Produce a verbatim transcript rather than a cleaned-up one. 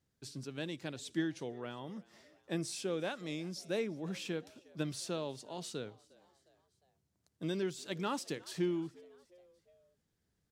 existence of any kind of spiritual realm. And so that means they worship themselves also. And then there's agnostics who